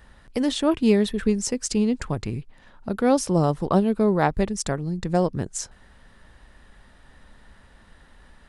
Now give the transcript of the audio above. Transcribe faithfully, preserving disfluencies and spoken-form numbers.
In the short years between sixteen and twenty, a girl's love will undergo rapid and startling developments.